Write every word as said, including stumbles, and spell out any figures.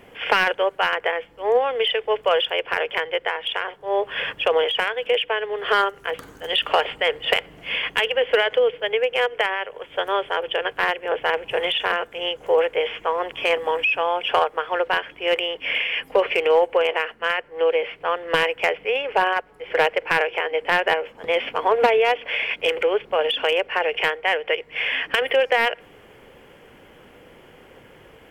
فردا بعد از ظهر میشه گفت بارش‌های پراکنده در شرق و شمال شرق کشورمون هم از میزانش کاسته میشه. اگه به صورت استانی بگم در استان آذربایجان غربی، آذربایجان شرقی، کردستان، کرمانشاه، چهارمحال و بختیاری، کوهگیلو، بویراحمد، نورستان مرکزی و به صورت پراکنده تر در استان اصفهان و یزد امروز بارش‌های پراکنده رو داریم. همینطور در